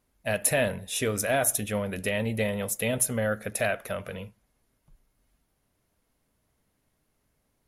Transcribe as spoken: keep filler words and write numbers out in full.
At ten, she was asked to join the Danny Daniels Dance America Tap Company.